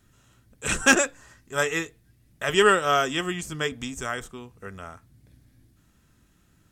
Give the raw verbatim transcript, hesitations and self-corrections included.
Like, it, have you ever uh, you ever used to make beats in high school or nah?